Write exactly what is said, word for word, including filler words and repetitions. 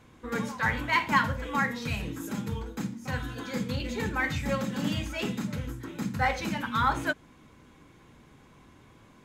We're starting back out with the marching. So if you just need to, march real easy, but you can also